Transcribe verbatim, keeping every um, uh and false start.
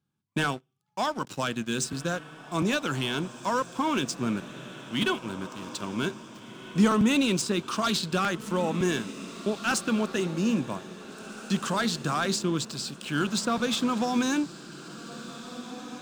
Now, our reply to this is that, on the other hand, our opponents limit it. We don't limit the atonement. The Arminians say Christ died for all men. Well, ask them what they mean by it. Did Christ die so as to secure the salvation of all men?